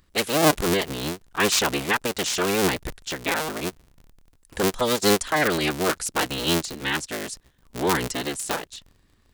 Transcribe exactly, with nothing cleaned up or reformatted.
If you will permit me, I shall be happy to show you my picture gallery, composed entirely of works by the ancient masters, warranted as such.